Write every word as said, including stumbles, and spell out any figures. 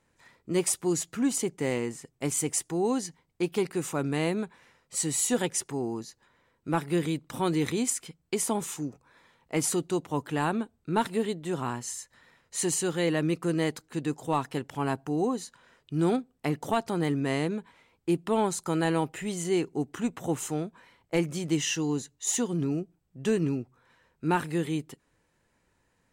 n'expose plus ses thèses, elle s'expose et quelquefois même se surexpose. Marguerite prend des risques et s'en fout. Elle s'autoproclame Marguerite Duras. Ce serait la méconnaître que de croire qu'elle prend la pose. Non, elle croit en elle-même et pense qu'en allant puiser au plus profond, elle dit des choses sur nous, de nous. Marguerite